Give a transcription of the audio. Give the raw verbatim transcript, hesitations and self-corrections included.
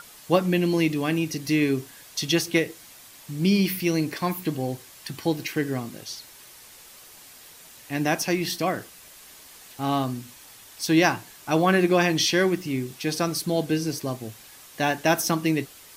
What minimally do I need to do to just get me feeling comfortable to pull the trigger on this? And that's how you start. Um, so yeah, I wanted to go ahead and share with you just on the small business level that that's something that